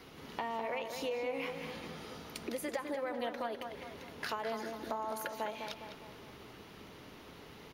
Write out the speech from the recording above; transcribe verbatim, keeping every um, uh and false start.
Uh, right here, this is definitely where I'm gonna put like cotton balls if I